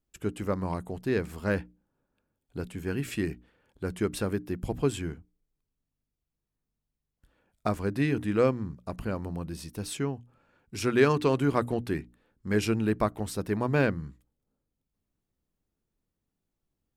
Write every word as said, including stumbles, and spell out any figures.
Ce que tu vas me raconter est vrai. L'as-tu vérifié? L'as-tu observé de tes propres yeux? À vrai dire, dit l'homme, après un moment d'hésitation, je l'ai entendu raconter, mais je ne l'ai pas constaté moi-même.